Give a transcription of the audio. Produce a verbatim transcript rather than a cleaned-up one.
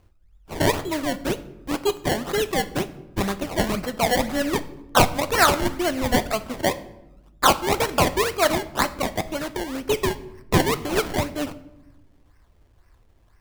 মুহূর্তে ticket cancel করতে আমাকে সাহায্য করার জন্য আপনাকে অনেক ধন্যবাদ অফিসার। আপনাদের বাতিল করেন আর টাকা ফেরতের নীতিতে আমি বেশ সন্তুষ্ট।